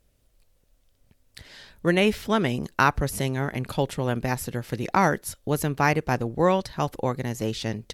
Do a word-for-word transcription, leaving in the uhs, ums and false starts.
Renee Fleming, opera singer and cultural ambassador for the arts, was invited by the World Health Organization